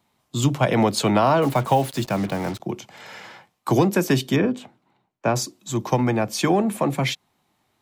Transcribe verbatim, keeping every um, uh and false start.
super emotional und verkauft sich damit dann ganz gut. Grundsätzlich gilt, dass so Kombinationen von verschiedenen